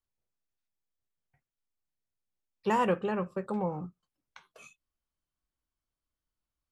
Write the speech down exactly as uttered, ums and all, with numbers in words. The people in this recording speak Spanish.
Claro, claro, fue como,